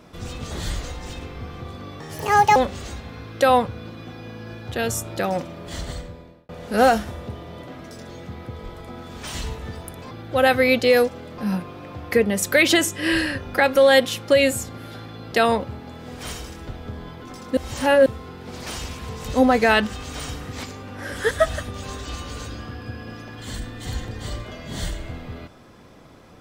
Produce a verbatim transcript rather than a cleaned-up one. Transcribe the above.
No, don't. Don't. Just don't. Ugh. Whatever you do. Oh, goodness gracious. Grab the ledge, please. Don't. Oh my god.